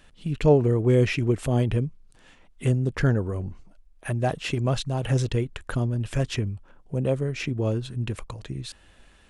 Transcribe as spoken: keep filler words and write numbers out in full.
He told her where she would find him, in the Turner room, and that she must not hesitate to come and fetch him whenever she was in difficulties.